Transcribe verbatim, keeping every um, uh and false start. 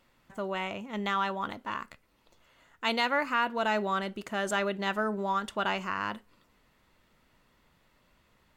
away, and now I want it back. I never had what I wanted because I would never want what I had.